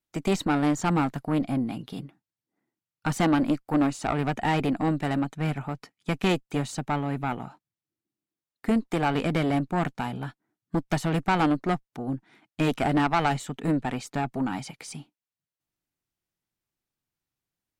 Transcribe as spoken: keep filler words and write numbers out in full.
näytti tismalleen samalta kuin ennenkin. Aseman ikkunoissa olivat äidin ompelemat verhot ja keittiössä paloi valo. Kynttilä oli edelleen portailla, mutta se oli palanut loppuun, eikä enää valaissut ympäristöä punaiseksi.